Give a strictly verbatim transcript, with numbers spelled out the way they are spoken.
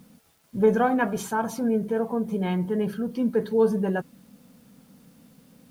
Vedrò inabissarsi un intero continente nei flutti impetuosi della